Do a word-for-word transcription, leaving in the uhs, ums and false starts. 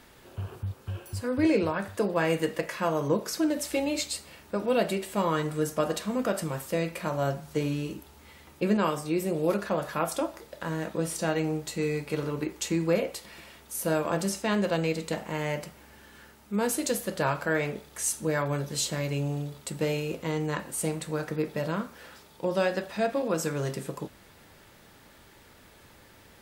So I really liked the way that the colour looks when it's finished, but what I did find was by the time I got to my third colour, the even though I was using watercolour cardstock, uh, it was starting to get a little bit too wet. So I just found that I needed to add mostly just the darker inks where I wanted the shading to be, and that seemed to work a bit better. Although the purple was a really difficult